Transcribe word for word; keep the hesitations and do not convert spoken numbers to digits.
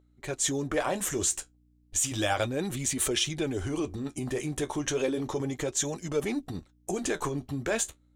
Kommunikation beeinflusst. Sie lernen, wie sie verschiedene Hürden in der interkulturellen Kommunikation überwinden und der Kunden best